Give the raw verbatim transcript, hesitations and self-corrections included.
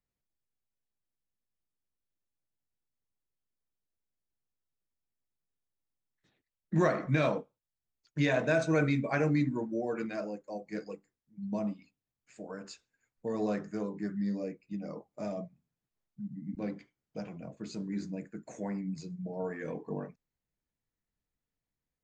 Right. No. Yeah, that's what I mean. I don't mean reward in that like I'll get like money for it, or like they'll give me like, you know, um like I don't know, for some reason like the coins in Mario or